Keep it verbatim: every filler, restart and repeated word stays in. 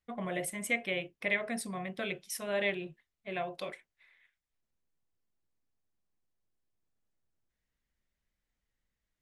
como la esencia que creo que en su momento le quiso dar el, el autor.